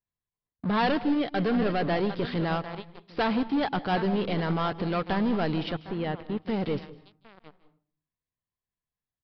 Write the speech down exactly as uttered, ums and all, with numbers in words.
بھارت میں عدم رواداری کے خلاف ساہتیہ اکادمی انعامات لوٹانے والی شخصیات کی فہرست۔